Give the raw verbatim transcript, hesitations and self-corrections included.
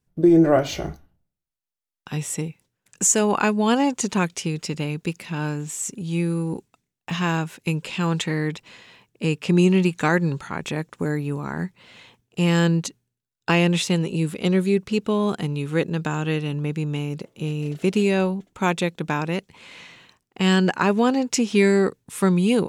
be in Russia. I see. So I wanted to talk to you today because you have encountered a community garden project where you are, and I understand that you've interviewed people and you've written about it and maybe made a video project about it. And I wanted to hear from you